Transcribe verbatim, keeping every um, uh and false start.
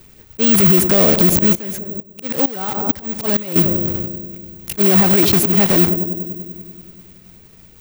These are his God. And so he says, give it all up, come follow me, and you'll have riches in heaven.